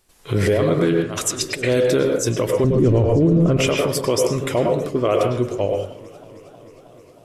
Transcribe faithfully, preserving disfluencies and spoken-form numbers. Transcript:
Wärmebildnachtsichtgeräte sind aufgrund ihrer hohen Anschaffungskosten kaum in privatem Gebrauch.